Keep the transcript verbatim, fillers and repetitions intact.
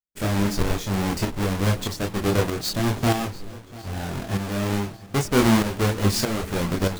foam insulation and take real rip, just like we did over at StoneCloud. Uh, and then this building will get a solar field that goes